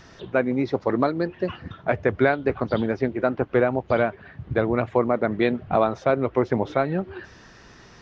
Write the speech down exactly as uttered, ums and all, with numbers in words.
dar inicio formalmente a este plan de descontaminación que tanto esperamos para, de alguna forma, también avanzar en los próximos años